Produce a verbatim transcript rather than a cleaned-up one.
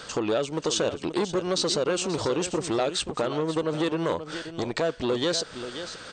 Σχολιάζουμε το Circle. Ή μπορεί να σας αρέσουν οι χωρίς προφυλάξεις που κάνουμε με τον Αυγερινό. Γενικά επιλογές